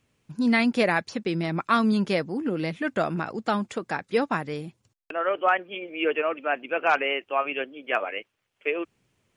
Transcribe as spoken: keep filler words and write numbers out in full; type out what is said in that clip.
ညှိနှိုင်းခဲ့တာဖြစ်ပေမဲ့မအောင်မြင်ခဲ့ဘူးလို့လည်းလွှတ်တော်အမတ်ဦးသောင်းထွဋ်ကပြောပါတယ်ကျွန်တော်တို့သွားကြည့်ပြီးတော့ကျွန်တော်တို့ဒီမှာဒီဘက်ကလည်းသွားပြီးတော့ညှိကြပါတယ်ထွေအုပ်